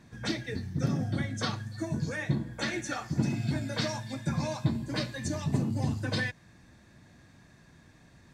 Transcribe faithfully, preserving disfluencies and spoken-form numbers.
Kicking the Lone Ranger, cool red danger. Deep in the dark with the heart, to what they talk to walk the man.